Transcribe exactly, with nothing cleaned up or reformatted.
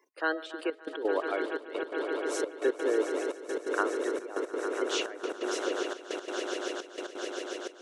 Can't you get the door open? Said the third man, after the other, and shake his head.